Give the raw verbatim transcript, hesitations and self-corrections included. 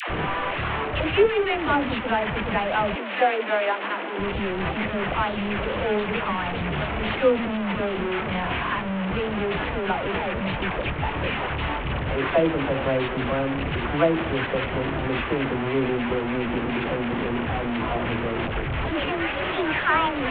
If you remove my fertilizer today, I was very, very unhappy with you because I use it all the time. The children enjoy using it, and we used to like we take them to get better. It's safe and preparation brand. It's great for assessment, and the children really enjoy using it independently and part of the day.